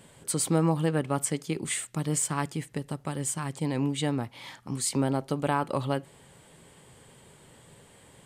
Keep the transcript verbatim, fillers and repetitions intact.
Co jsme mohli ve dvaceti, už v padesáti, v pětapadesáti nemůžeme a musíme na to brát ohled.